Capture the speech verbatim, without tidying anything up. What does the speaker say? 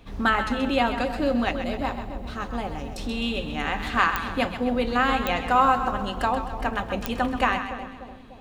มาที่เดียวก็คือเหมือนได้แบบพักหลายๆที่อย่างเงี้ยค่ะอย่างพูลวิลล่าอย่างเงี้ยก็ตอนนี้ก็กำลังเป็นที่ต้องการ